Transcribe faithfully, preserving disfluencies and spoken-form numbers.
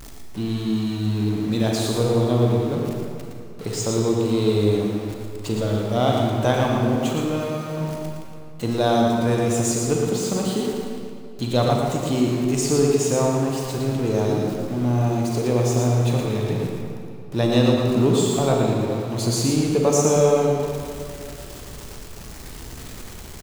Y mira, es súper buena película. Es algo que, que la verdad indaga mucho la, en la realización del personaje. Y que aparte que eso de que sea una historia real, una historia basada en hechos reales, le añade un plus a la película. No sé si te pasa